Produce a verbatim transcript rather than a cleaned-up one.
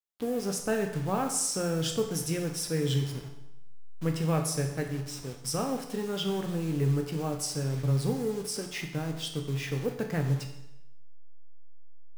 что заставит вас что-то сделать в своей жизни. Мотивация ходить в зал в тренажерный или мотивация образовываться, читать, что-то еще. Вот такая мотивация.